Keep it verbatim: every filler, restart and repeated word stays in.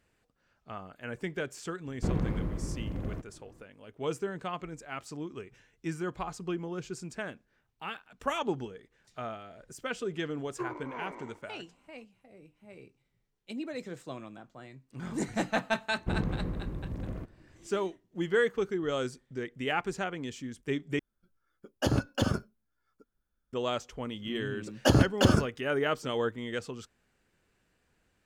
Uh, and I think that's certainly something that we see with this whole thing. Like, was there incompetence? Absolutely. Is there possibly malicious intent? I, probably, uh, especially given what's happened after the fact. Hey, hey, hey, hey. Anybody could have flown on that plane. So we very quickly realized that the app is having issues. They, they the last twenty years, mm. everyone's like, yeah, the app's not working. I guess I'll just